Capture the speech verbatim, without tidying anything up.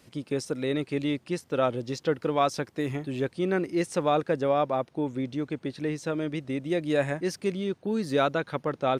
की कैसेट लेने के लिए किस तरह रजिस्टर्ड करवा सकते हैं, तो यकीनन इस सवाल का जवाब आपको वीडियो के पिछले हिस्से में भी दे दिया गया है। इसके लिए कोई ज्यादा खपड़ताल